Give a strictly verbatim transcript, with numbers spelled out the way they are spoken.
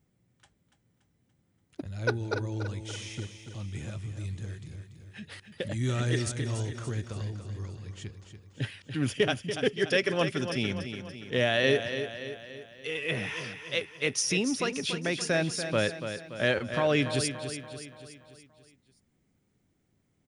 And I will roll like shit on behalf of the entire team. You guys can all crit, I'll roll like shit. Yeah, you're taking one for the team. Yeah, it, it, it, it, it seems like it should make sense, but uh, probably just...